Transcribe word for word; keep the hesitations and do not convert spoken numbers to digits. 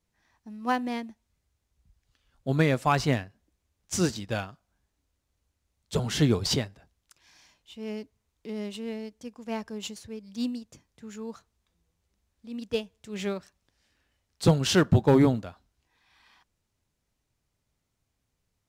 外面，我们也发现自己的总是有限的。Je, euh, je découvert que je suis limite toujours, limité toujours. 总是不够用的。